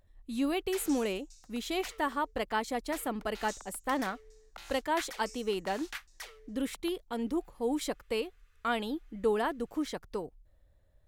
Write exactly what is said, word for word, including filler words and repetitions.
युवेटिसमुळे, विशेषतहा प्रकाशाच्या संपर्कात असताना, प्रकाशअतिवेदन, दृष्टी अंधुक होऊ शकते आणि डोळा दुखू शकतो.